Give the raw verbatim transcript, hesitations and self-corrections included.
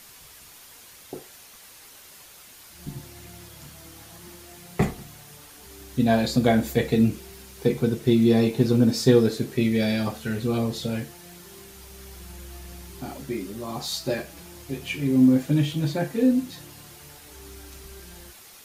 You know, it's not going thick and thick with the P V A because I'm going to seal this with P V A after as well, so that'll be the last step, literally when we're finished in a second.